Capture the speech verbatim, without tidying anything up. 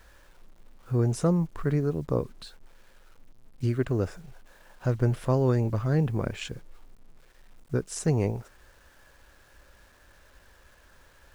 who in some pretty little boat, eager to listen, have been following behind my ship, that's singing